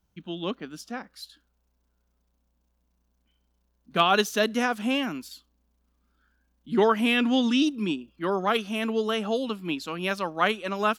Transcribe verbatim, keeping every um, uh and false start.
people look at this text. God is said to have hands. Your hand will lead me. Your right hand will lay hold of me. So he has a right and a left